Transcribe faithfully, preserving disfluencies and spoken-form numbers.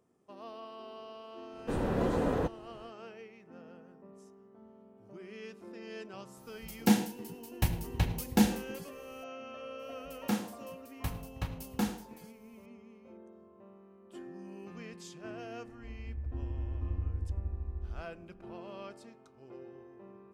Within us the universal beauty, to which every part and particle